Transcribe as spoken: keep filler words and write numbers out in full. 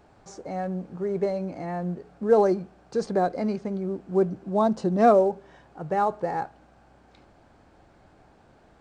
and grieving and really just about anything you would want to know about that.